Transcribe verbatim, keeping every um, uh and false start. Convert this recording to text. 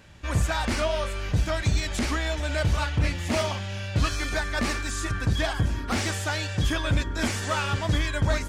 With side doors, thirty inch grill and that black paint floor. Looking back, I did this shit to death. I guess I ain't killing it this rhyme. I'm here to raise